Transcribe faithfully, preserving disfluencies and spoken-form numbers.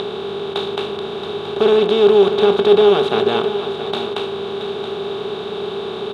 farar gero ta fi ta dawa tsada.